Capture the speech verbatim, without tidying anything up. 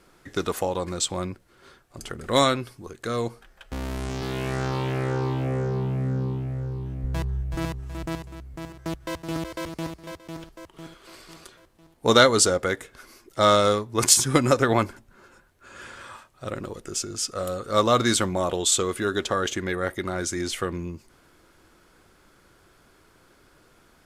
The default on this one. I'll turn it on, let it go. Well, that was epic. Uh, let's do another one. I don't know what this is. Uh, a lot of these are models, so if you're a guitarist, you may recognize these from